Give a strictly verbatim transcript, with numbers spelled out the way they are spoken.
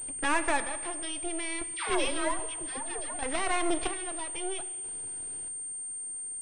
बहुत ज्यादा थक गई थी मैं। मजा आ रहा है मुझे लगाते हुए।